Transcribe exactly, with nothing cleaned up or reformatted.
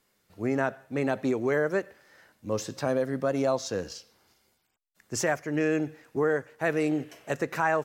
We not, may not be aware of it. Most of the time, everybody else is. This afternoon, we're having, at the Kyle